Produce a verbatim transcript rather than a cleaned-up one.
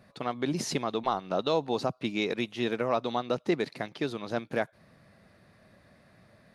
una bellissima domanda. Dopo sappi che rigirerò la domanda a te, perché anch'io sono sempre a